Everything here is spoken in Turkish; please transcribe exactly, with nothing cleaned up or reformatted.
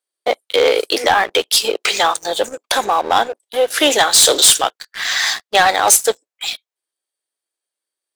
e, ilerideki planlarım tamamen e, freelance çalışmak. Yani aslında